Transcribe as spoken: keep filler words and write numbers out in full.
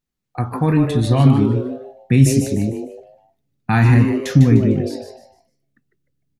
According to Zombie, basically, I had two ideas.